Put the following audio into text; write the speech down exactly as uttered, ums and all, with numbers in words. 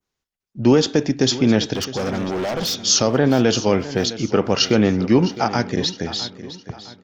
Dues petites finestres quadrangulars s'obren a les golfes i proporcionen llum a aquestes.